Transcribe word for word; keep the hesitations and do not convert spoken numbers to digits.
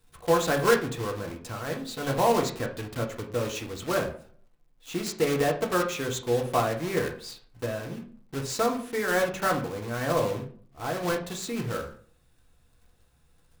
Of course, I've written to her many times, and I've always kept in touch with those she was with. She stayed at the Berkshire School five years. Then, with some fear and trembling, I own, I went to see her.